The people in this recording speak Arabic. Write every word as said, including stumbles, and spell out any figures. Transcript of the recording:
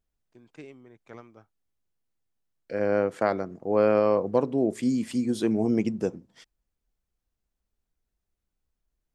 تنتقم من الكلام ده. آه فعلا. وبرضه في في جزء مهم جدا